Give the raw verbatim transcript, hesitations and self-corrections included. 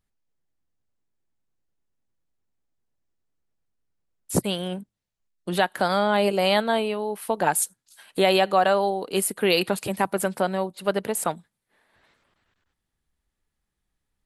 Sim, o Jacan, a Helena e o Fogaça. E aí agora o, esse Creators, quem tá apresentando é o Diva Depressão.